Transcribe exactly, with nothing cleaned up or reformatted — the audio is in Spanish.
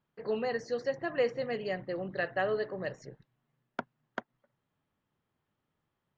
El comercio se establece mediante un tratado de comercio.